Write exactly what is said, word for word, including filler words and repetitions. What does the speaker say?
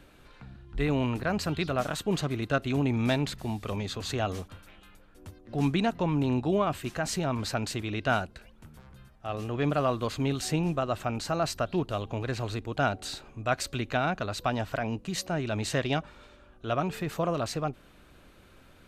Té un gran sentit de la responsabilitat i un immens compromís social. Combina com ningú eficàcia amb sensibilitat. El novembre del dos mil cinc va defensar l'Estatut al Congrés dels Diputats. Va explicar que l'Espanya franquista i la misèria la van fer fora de la seva